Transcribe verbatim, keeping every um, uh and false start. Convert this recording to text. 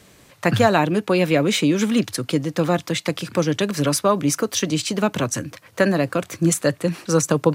Takie alarmy pojawiały się już w lipcu, kiedy to wartość takich pożyczek wzrosła o blisko trzydzieści dwa procent. Ten rekord niestety został pobity